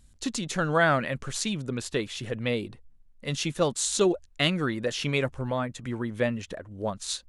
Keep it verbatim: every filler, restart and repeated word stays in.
Tutti turned round and perceived the mistake she had made, and she felt so angry that she made up her mind to be revenged at once.